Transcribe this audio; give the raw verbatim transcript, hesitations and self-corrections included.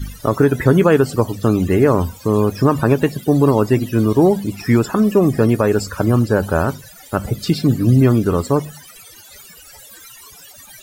어, 그래도 변이 바이러스가 걱정인데요. 어, 중앙방역대책본부는 어제 기준으로 이 주요 삼 종 변이 바이러스 감염자가 백칠십육 명이 들어서